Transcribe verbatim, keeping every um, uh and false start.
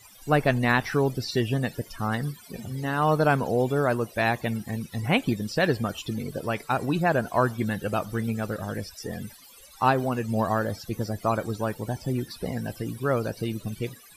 like a natural decision at the time. Yeah. Now that I'm older, I look back, and, and, and Hank even said as much to me, that like I, we had an argument about bringing other artists in. I wanted more artists because I thought it was like, well, that's how you expand, that's how you grow, that's how you become capable.